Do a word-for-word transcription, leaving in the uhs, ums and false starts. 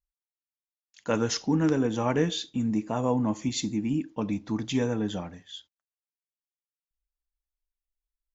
Cadascuna de les hores indicava un ofici diví o litúrgia de les hores.